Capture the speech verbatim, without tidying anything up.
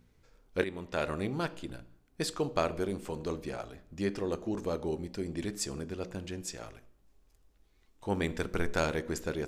Rimontarono in macchina e scomparvero in fondo al viale, dietro la curva a gomito in direzione della tangenziale. Come interpretare questa reazione?